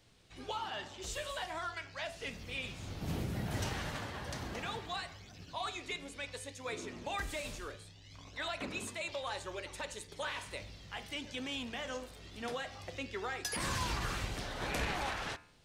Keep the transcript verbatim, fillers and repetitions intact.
Was! You should have let Herman rest in peace! You know what? All you did was make the situation more dangerous. You're like a destabilizer when it touches plastic. I think you mean metal. You know what? I think you're right.